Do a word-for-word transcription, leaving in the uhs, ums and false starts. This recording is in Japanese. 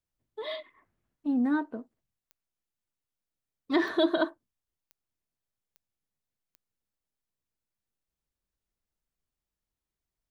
いいなと。